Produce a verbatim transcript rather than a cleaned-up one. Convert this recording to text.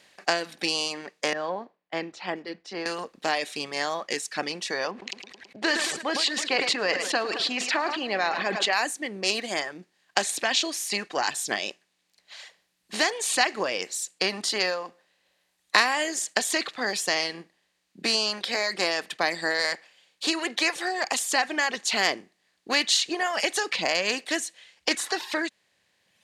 of being ill and tended to by a female is coming true. This, let's just get to it. So he's talking about how Jasmine made him a special soup last night. Then segues into, as a sick person being caregived by her, he would give her a seven out of ten, which, you know, it's okay because it's the first